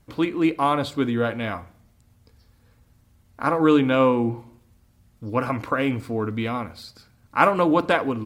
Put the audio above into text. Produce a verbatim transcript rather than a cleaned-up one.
Completely honest with you right now. I don't really know what I'm praying for, to be honest. I don't know what that would